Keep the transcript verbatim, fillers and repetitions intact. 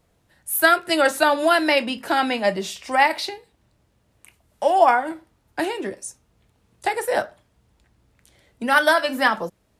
Something or someone may be becoming a distraction or a hindrance. Take a sip. You know, I love examples.